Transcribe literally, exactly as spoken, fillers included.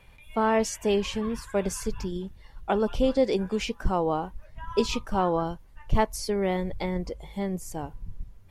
Fire stations for the city are located in Gushikawa, Ishikawa, Katsuren and Hensa.